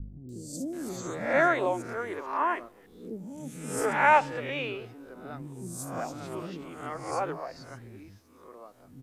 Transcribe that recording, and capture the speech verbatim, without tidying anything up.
A very long period of time. There has to be, well, or otherwise.